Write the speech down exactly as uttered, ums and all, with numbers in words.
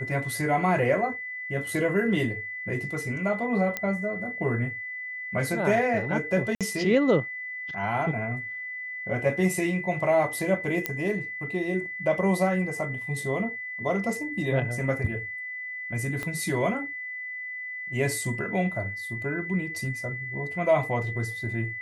Eu tenho a pulseira amarela e a pulseira vermelha. Daí, tipo assim, não dá pra usar por causa da, da cor, né? Mas eu Ah, até, eu toma, até pô. pensei. Estilo? Ah, não. Eu até pensei em comprar a pulseira preta dele, porque ele dá pra usar ainda, sabe? Ele funciona. Agora ele tá sem pilha, né? Sem Aham. bateria. Mas ele funciona e é super bom, cara. Super bonito, sim, sabe? Vou te mandar uma foto depois pra você ver.